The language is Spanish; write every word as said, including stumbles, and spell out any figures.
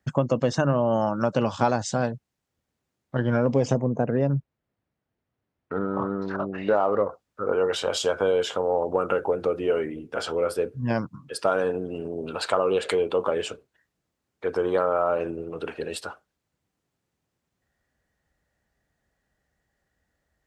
cuánto pesa no, no te lo jalas, ¿sabes? Porque no lo puedes apuntar bien. Mm, ya, bro. Pero yo que sé, si haces como buen recuento, tío, y te aseguras de Ya, estar en las calorías que te toca y eso. Que te diga el nutricionista.